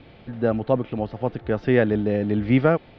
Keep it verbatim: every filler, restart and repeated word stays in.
مطابق للمواصفات القياسيه للفيفا.